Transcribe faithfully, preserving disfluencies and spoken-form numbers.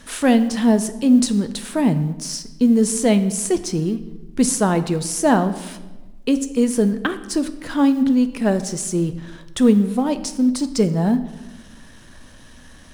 Friend has intimate friends in the same city beside yourself. It is an act of kindly courtesy to invite them to dinner